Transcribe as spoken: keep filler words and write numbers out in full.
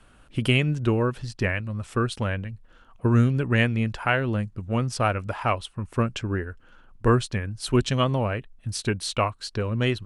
He gained the door of his den on the first landing, a room that ran the entire length of one side of the house from front to rear, burst in, switching on the light, and stood stock still in amazement.